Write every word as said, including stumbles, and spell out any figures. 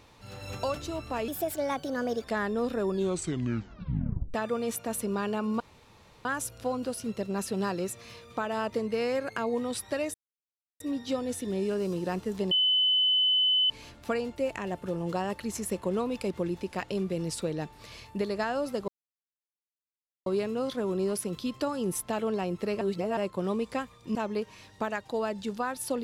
Ocho países latinoamericanos reunidos en el... esta semana más fondos internacionales para atender a unos tres millones y medio de migrantes venezolanos frente a la prolongada crisis económica y política en Venezuela. Delegados de gobiernos reunidos en Quito instaron la entrega de ayuda económica estable para coadyuvar solidaridad